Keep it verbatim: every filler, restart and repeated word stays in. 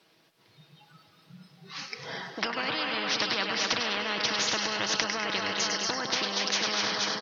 Говорили, чтоб я быстрее начал с тобой разговаривать. Очень начала.